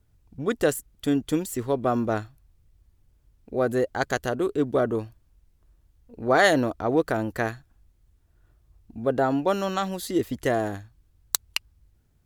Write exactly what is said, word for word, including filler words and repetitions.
Butas tuntum si hɔ bamba. Wɔdze akatado egua do. Wɔayɛ no awokanka. Bɔdambɔ no n'ahosu yɛ fitaa.